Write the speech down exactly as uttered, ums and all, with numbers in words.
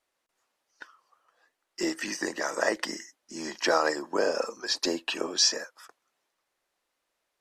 If you think I like it, you jolly well mistake yourself.